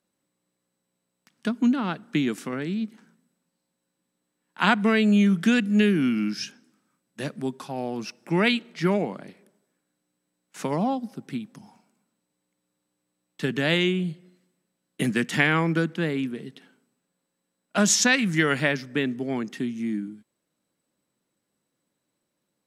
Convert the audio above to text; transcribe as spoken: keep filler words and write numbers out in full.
Do not be afraid. I bring you good news that will cause great joy for all the people. Today, in the town of David, a Savior has been born to you.